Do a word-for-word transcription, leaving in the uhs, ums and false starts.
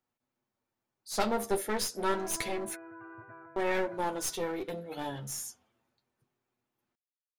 Some of the first nuns came from the Clare monastery in Reims.